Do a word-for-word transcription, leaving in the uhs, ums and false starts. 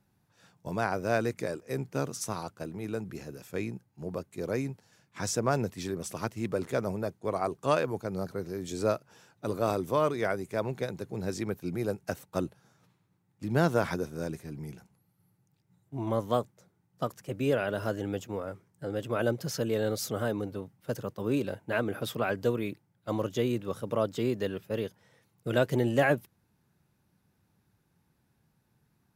ومع ذلك الإنتر صعق الميلان بهدفين مبكرين حسما النتيجة لمصلحته، بل كان هناك كرة على القائم وكان هناك ركلة جزاء ألغاها الفار، يعني كان ممكن أن تكون هزيمة الميلان أثقل. لماذا حدث ذلك الميلان؟ ما الضغط ضغط كبير على هذه المجموعة. المجموعة لم تصل إلى نصف نهائي منذ فترة طويلة. نعم الحصول على الدوري أمر جيد وخبرات جيدة للفريق، ولكن اللعب